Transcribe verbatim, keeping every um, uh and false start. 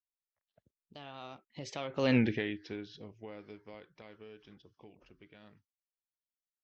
There are historical indicators of where the divergence of culture began.